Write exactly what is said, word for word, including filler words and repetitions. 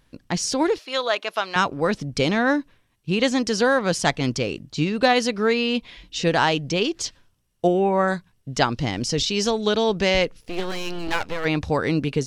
I sort of feel like if I'm not worth dinner, he doesn't deserve a second date. Do you guys agree? Should I date or dump him? So she's a little bit feeling not very important because